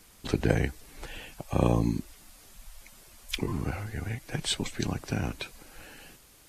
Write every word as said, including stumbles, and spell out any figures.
today. Um, that's supposed to be like that.